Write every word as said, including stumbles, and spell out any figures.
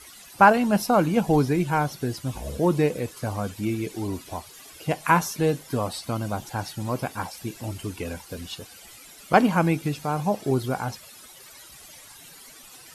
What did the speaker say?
برای مثال یه حوزه‌ای هست به اسم خود اتحادیه اروپا که اصل داستان و تصمیمات اصلی اون تو گرفته میشه، ولی همه کشورها عضو اصل